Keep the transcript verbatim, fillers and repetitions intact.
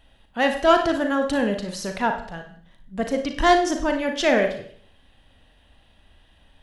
I have thought of an alternative, Sir Captain, but it depends upon your charity.